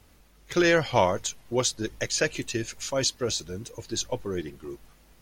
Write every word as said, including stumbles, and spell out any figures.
Clare Hart was the executive vice president of this operating group.